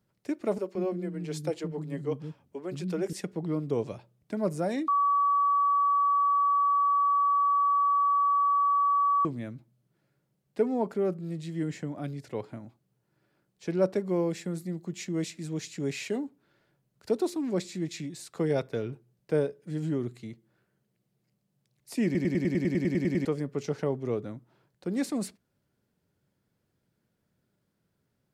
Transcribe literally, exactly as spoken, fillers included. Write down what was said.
Ty prawdopodobnie będziesz stać obok niego, bo będzie to lekcja poglądowa. Temat zajęć? Rozumiem. Temu akurat nie dziwię się ani trochę. Czy dlatego się z nim kłóciłeś i złościłeś się? Kto to są właściwie ci skojatel, te wiewiórki? Ciri to poczachrał brodę. To nie są...